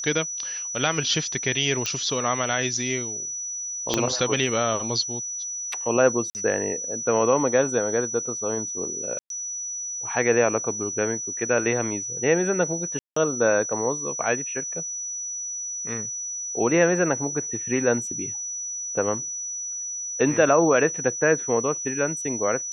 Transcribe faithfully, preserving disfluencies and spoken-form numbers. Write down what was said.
كده، ولا اعمل شيفت كارير واشوف سوق العمل عايز ايه و... عشان والله مستقبلي بص يبقى مظبوط. والله بص يعني انت موضوع مجال زي مجال الداتا ساينس وحاجه ليها علاقه بالبروجرامينج وكده، ليها ميزه ليها ميزه انك ممكن تشتغل آه، كموظف عادي في شركه، امم. وليها ميزه انك ممكن تفريلانس بيها. تمام. انت امم. لو عرفت تجتهد في موضوع الفريلانسنج وعرفت